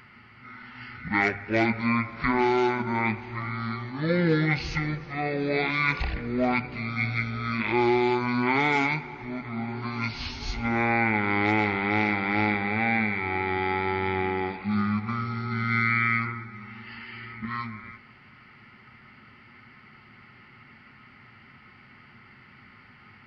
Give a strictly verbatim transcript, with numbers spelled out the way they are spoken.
لقد كان في يوسف وإخوته آيات للسائلين